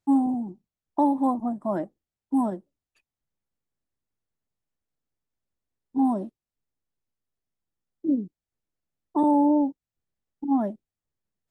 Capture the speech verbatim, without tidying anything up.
うん。あ、はいはいはい。はい。はい。うん。ああ、はい。